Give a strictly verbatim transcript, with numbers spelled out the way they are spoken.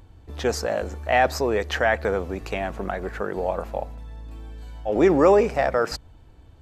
just as absolutely attractive as we can for migratory waterfowl. We really had our